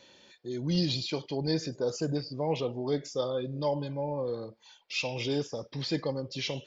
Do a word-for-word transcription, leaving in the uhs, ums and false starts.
Et oui, j'y suis retourné, c'était assez décevant. J'avouerai que ça a énormément euh, changé. Ça a poussé comme un petit champignon